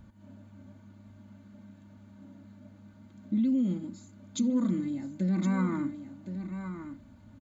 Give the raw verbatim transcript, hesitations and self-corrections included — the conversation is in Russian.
люмус черная дыра